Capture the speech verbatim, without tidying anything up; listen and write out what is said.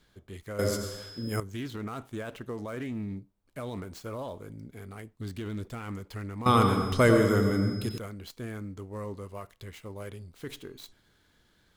because, you know, these were not theatrical lighting elements at all. And, and I was given the time to turn them on and play with them and get to understand the world of architectural lighting fixtures.